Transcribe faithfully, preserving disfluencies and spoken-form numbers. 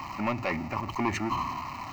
المنتج بتاخد كل شوط